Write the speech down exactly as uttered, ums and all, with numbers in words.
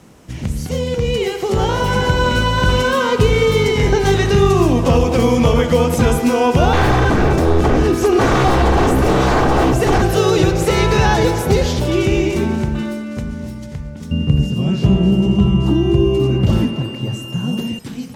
Синие флаги на виду, по утру Новый год все снова. Снова, снова, все танцуют, все играют в снежки. Взвожу курки, так я стал